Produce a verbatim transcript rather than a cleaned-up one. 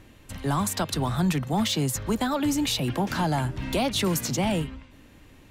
Last up to one hundred washes without losing shape or colour. Get yours today.